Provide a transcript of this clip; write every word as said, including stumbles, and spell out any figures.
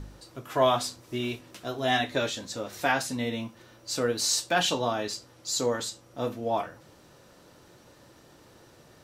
across the Atlantic Ocean. So a fascinating sort of specialized source of water.